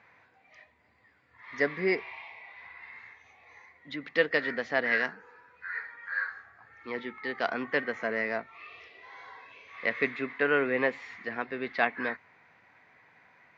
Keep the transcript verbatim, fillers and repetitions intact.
जब भी जुपिटर का जो दशा रहेगा या जुपिटर का अंतर दशा रहेगा या फिर जुपिटर और वेनस जहाँ पे भी चार्ट में